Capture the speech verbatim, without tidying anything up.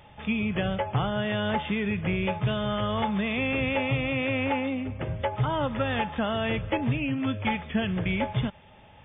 कीड़ा आया शिरडी गांव में, आ बैठा एक नीम की ठंडी छां।